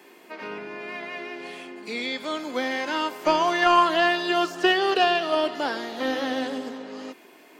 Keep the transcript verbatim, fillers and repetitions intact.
Even when I fall your hand, you're still there, hold my hand.